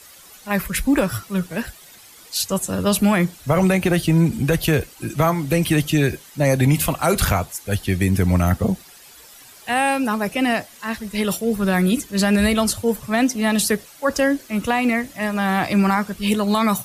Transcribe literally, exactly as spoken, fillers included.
vrij voorspoedig, gelukkig. Dus dat, uh, dat is mooi. Waarom denk je dat je, dat je, waarom denk je, dat je nou ja, er niet van uitgaat dat je wint in Monaco? Uh, nou, wij kennen eigenlijk de hele golven daar niet. We zijn de Nederlandse golven gewend. Die zijn een stuk korter en kleiner. En uh, in Monaco heb je hele lange